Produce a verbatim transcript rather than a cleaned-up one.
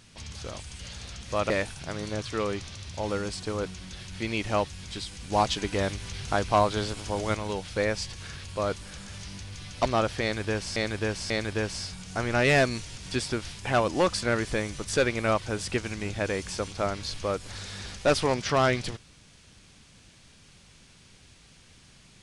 So, but okay, I mean, that's really all there is to it. If you need help, just watch it again. I apologize if I went a little fast, but I'm not a fan of this, fan of this, fan of this. I mean, I am just of how it looks and everything, but setting it up has given me headaches sometimes, but that's what I'm trying to